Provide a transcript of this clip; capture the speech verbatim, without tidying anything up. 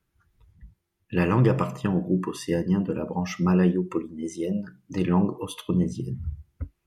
La langue appartient au groupe océanien de la branche malayo-polynésienne des langues austronésiennes.